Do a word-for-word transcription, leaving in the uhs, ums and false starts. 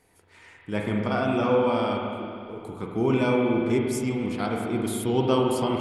لكن بقى اللي هو كوكاكولا وبيبسي ومش عارف ايه بالصودا وصن